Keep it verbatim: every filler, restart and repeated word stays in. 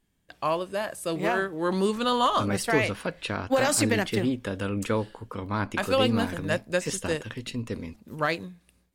all of that. So yeah. we're we're moving along. La maestosa right. facciata alleggerita dal gioco cromatico dei marmi that, è stata it. recentemente writing